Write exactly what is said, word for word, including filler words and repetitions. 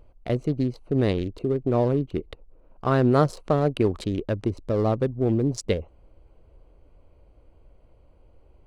as it is for me to acknowledge it. I am thus far guilty of this beloved woman's death.